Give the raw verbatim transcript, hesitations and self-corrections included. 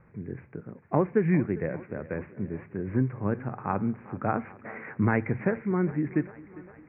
Liste. Aus der Jury der S W R Bestenliste sind heute Abend zu Gast Maike Fessmann, sie ist